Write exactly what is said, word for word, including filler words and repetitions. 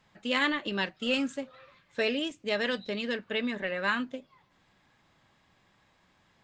Tatiana y Martiense, feliz de haber obtenido el premio relevante